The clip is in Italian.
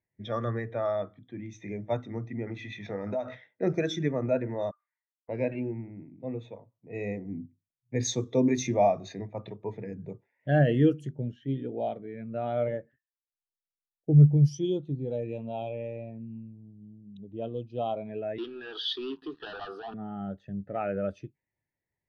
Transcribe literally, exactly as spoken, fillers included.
Già una meta più turistica, infatti molti miei amici ci sono andati. Io ancora ci devo andare, ma magari, mhmm, non lo so, ehm, verso ottobre ci vado, se non fa troppo freddo. Eh, io ti consiglio guarda di andare come consiglio ti direi di andare mhmm, di alloggiare nella Inner City, che è la zona centrale della citt